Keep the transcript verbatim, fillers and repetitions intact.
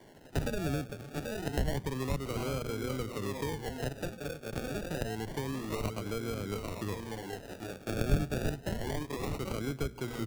Otro lado de la de la